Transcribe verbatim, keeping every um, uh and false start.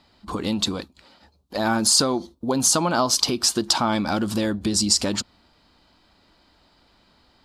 put into it. And so when someone else takes the time out of their busy schedule